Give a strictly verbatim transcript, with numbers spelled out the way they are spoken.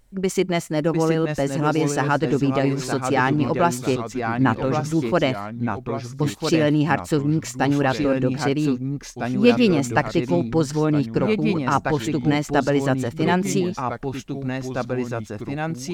by si dnes nedovolil bezhlavě sahat do výdajů v sociální oblasti, natož v důchodech. Postřílený harcovník Staňura to dobře ví. Jedině s taktikou pozvolných kroků a postupné stabilizace financí